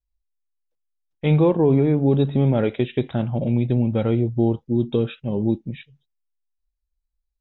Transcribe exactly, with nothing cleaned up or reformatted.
انگار رویای برد تیم مراکش که تنها امیدمون برای برد بود داشت نابود میشد.